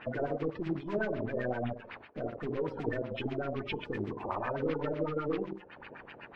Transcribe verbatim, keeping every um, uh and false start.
I gotta go to the gym, and uh, for those who have gym memberships, they require a regularly.